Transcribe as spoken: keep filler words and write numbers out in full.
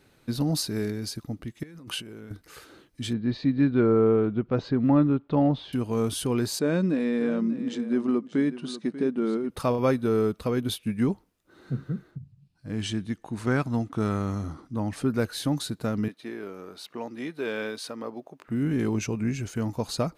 maison, c'est c'est compliqué. Donc j'ai j'ai décidé de, de passer moins de temps sur, euh, sur les scènes et euh, j'ai développé tout ce qui était de travail de, travail de studio. Mhm. Et j'ai découvert donc euh, dans le feu de l'action que c'était un métier euh, splendide et ça m'a beaucoup plu et aujourd'hui je fais encore ça.